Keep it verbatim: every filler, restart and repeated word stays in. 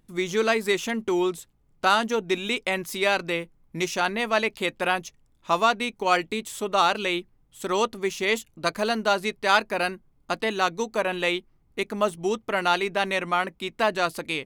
Visualisation tools ਤਾਂ ਜੋ Delhi N C R ਦੇ ਨਿਸ਼ਾਨੇ ਵਾਲੇ ਖੇਤਰਾਂ 'ਚ ਹਵਾ ਦੀ ਕੁਆਲਟੀ 'ਚ ਸੁਧਾਰ ਲਈ ਸਰੋਤ ਵਿਸ਼ੇਸ਼ ਦਖਲਅੰਦਾਜ਼ੀ ਤਿਆਰ ਕਰਨ ਅਤੇ ਲਾਗੂ ਕਰਨ ਲਈ ਇੱਕ ਮਜ਼ਬੂਤ ਪ੍ਰਣਾਲੀ ਦਾ ਨਿਰਮਾਣ ਕੀਤਾ ਜਾ ਸਕੇ।